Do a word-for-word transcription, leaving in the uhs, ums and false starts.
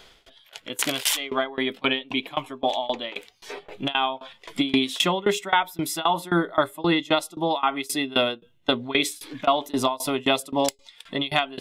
it's going to stay right where you put it and be comfortable all day. Now, the shoulder straps themselves are, are fully adjustable. Obviously, the, the waist belt is also adjustable. Then you have this